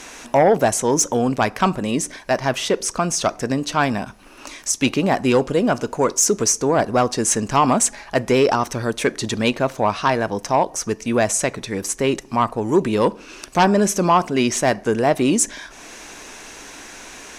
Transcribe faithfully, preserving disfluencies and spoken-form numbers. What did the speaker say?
all vessels owned by companies that have ships constructed in China. Speaking at the opening of the Quartz Superstore at Welch's Saint Thomas, a day after her trip to Jamaica for high-level talks with U S Secretary of State Marco Rubio, Prime Minister Martin Lee said the levies